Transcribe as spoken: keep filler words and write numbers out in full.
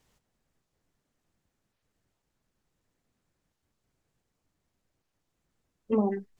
Bueno.